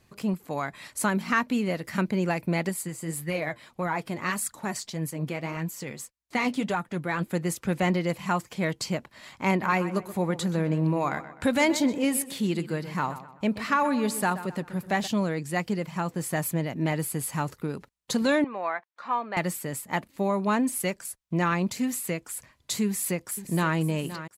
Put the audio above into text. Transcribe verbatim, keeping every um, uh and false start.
looking for. So I'm happy that a company like Medisys is there where I can ask questions and get answers. Thank you, Doctor Brown, for this preventative healthcare tip, and I look forward to learning more. Prevention is key to good health. Empower yourself with a professional or executive health assessment at Medisys Health Group. To learn more, call Medisys at four one six, nine two six, two six nine eight.